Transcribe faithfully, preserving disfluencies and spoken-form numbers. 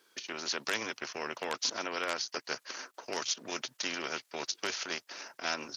issues, as I said, bringing it before the courts, and I would ask that the courts would deal with it both swiftly and